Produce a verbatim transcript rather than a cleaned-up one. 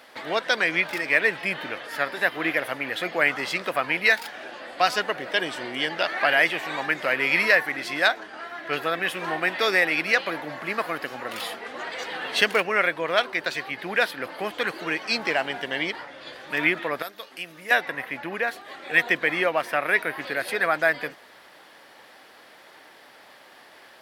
Cuota Mevir tiene que darle el título, certeza jurídica a la familia. Son cuarenta y cinco familias, va a ser propietario de su vivienda. Para ellos es un momento de alegría, de felicidad, pero también es un momento de alegría porque cumplimos con este compromiso. Siempre es bueno recordar que estas escrituras, los costos los cubre íntegramente Mevir. Mevir, por lo tanto, invierte en escrituras. En este periodo va a ser récord de escrituraciones, va a andar entre